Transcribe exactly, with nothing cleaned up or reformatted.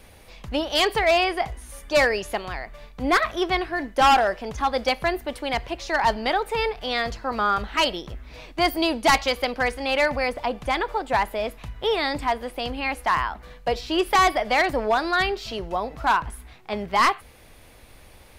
The answer is scary similar. Not even her daughter can tell the difference between a picture of Middleton and her mom, Heidi. This new Duchess impersonator wears identical dresses and has the same hairstyle, but she says there's one line she won't cross, and that's